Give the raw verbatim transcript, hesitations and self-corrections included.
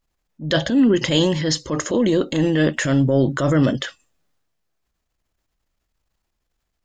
Dutton retained his portfolio in the Turnbull government.